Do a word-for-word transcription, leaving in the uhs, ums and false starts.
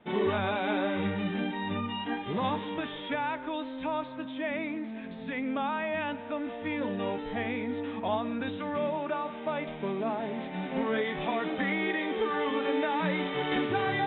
Lost the shackles, toss the chains, sing my anthem, feel no pains. On this road I'll fight for life, brave heart beating through the night. 'Cause I